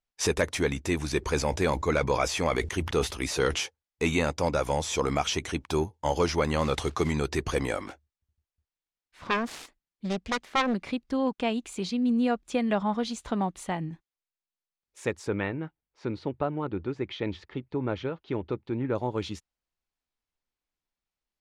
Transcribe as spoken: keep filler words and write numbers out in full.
Cette actualité vous est présentée en collaboration avec Cryptost Research. Ayez un temps d'avance sur le marché crypto en rejoignant notre communauté premium. France, les plateformes crypto O K X et Gemini obtiennent leur enregistrement P S A N. Cette semaine, ce ne sont pas moins de deux exchanges crypto majeurs qui ont obtenu leur enregistrement.